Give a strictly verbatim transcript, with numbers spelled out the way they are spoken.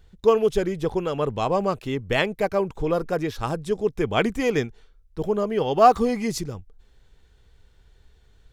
কর্মচারী যখন আমার বাবা মাকে ব্যাঙ্ক অ্যাকাউন্ট খোলার কাজে সাহায্য করতে বাড়িতে এলেন, তখন আমি অবাক হয়ে গিয়েছিলাম!